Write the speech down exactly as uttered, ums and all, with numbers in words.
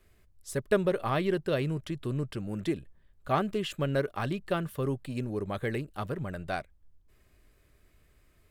September ஆயிரத்து ஐநூற்றி தொண்ணூற்று மூன்றில் காந்தேஷ் மன்னர் அலி கான் ஃபரூகியின் ஒரு மகளை அவர் மணந்தார்.